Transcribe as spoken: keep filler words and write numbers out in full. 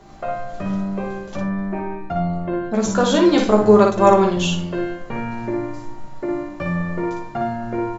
Расскажи мне про город Воронеж.